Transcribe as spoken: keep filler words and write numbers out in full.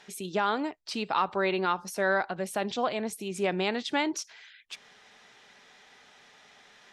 Tracy Young, Chief Operating Officer of Essential Anesthesia Management.